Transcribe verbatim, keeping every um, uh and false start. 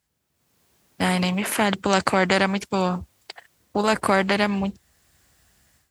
Ai, nem me fale, pular corda era muito boa. Pular corda era muito.